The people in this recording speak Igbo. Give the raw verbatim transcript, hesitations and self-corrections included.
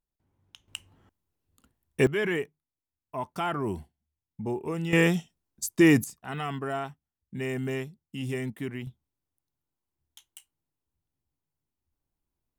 Ebere Ọkaro bụ onye steeti Anambra na-eme ihe nkiri.